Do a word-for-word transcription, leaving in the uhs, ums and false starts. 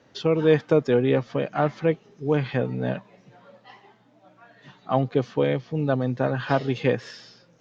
El predecesor de esta teoría fue Alfred Wegener, aunque fue fundamental Harry Hess.